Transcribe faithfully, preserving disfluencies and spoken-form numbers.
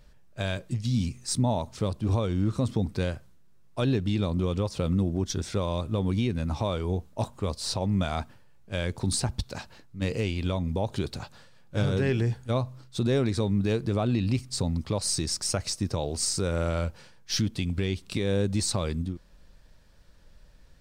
eh, vid smak, for at du har jo utgangspunktet, alle bilene du har dratt frem nå, bortsett fra Lamborghinien, har jo akkurat samme eh, konseptet med en lang bakrute. Ja, deilig. Ja, så det er jo liksom, det, det er veldig likt sånn klassisk sekstitalls uh, shooting break uh, design.